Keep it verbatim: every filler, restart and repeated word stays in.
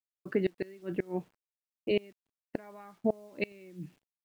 lo que yo te digo, yo eh, trabajo. Eh,